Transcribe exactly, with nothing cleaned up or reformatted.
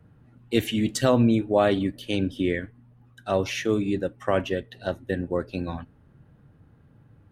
If you tell me why you came here, I'll show you the project I've been working on.